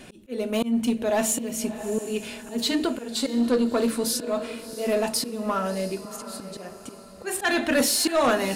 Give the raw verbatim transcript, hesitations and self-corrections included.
elementi per essere sicuri al cento per cento di quali fossero le relazioni umane di questi soggetti. Questa repressione